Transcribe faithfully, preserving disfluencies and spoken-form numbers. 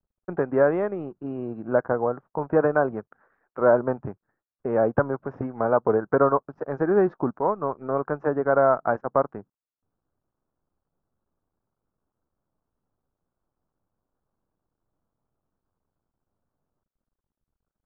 entendía bien y, y la cagó al confiar en alguien, realmente. Eh, ahí también pues sí, mala por él, pero no, en serio se disculpó, no, no alcancé a llegar a, a esa parte.